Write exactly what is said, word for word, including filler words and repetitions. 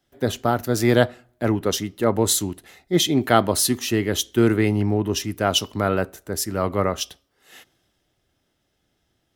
Kettes pártvezére elutasítja a bosszút, és inkább a szükséges törvényi módosítások mellett teszi le a garast.